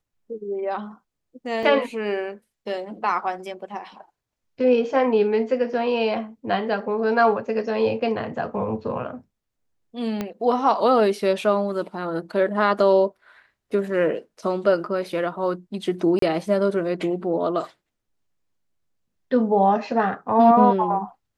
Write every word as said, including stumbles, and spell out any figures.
不一样。现在就像是对大环境不太好。对，像你们这个专业难找工作，那我这个专业更难找工作了。嗯，我好，我有学生物的朋友，可是他都就是从本科学，然后一直读研，现在都准备读博了。读博是吧？哦，嗯，